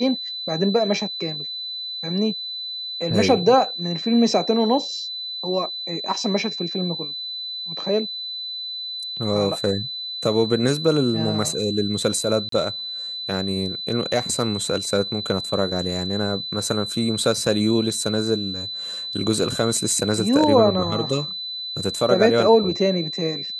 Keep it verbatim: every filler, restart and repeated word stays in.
بعدين بقى مشهد كامل. فاهمني؟ المشهد ايوه. ده من الفيلم ساعتين ونص، هو احسن مشهد في الفيلم كله. متخيل؟ اه فلا. فاهم. طب وبالنسبة للممس... يا للمسلسلات بقى، يعني ايه احسن مسلسلات ممكن اتفرج عليها؟ يعني انا مثلا في مسلسل يو لسه نازل، الجزء الخامس لسه نازل يو تقريبا انا النهارده. هتتفرج عليه تابعت ولا اول إيه؟ وتاني بتهيألي.